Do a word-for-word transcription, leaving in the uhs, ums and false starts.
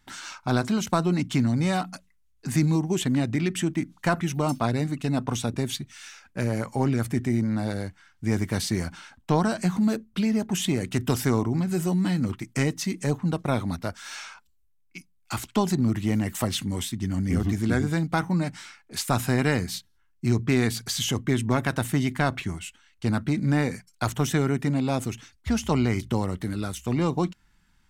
Αλλά τέλος πάντων η κοινωνία δημιουργούσε μια αντίληψη ότι κάποιος μπορεί να παρέμβει και να προστατεύσει ε, όλη αυτή τη ε, διαδικασία. Τώρα έχουμε πλήρη απουσία και το θεωρούμε δεδομένο ότι έτσι έχουν τα πράγματα. Αυτό δημιουργεί ένα εκφαλισμό στην κοινωνία, mm-hmm. ότι δηλαδή δεν υπάρχουν σταθερές οι οποίες, στις οποίες μπορεί να καταφύγει κάποιος και να πει ναι, αυτός θεωρεί ότι είναι λάθος. Ποιος το λέει τώρα ότι είναι λάθος? Το λέω εγώ